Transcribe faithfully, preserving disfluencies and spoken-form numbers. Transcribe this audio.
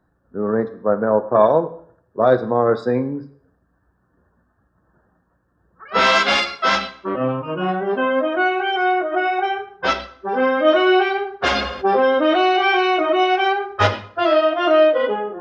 New arrangement by Mel Powell. Liza Mara sings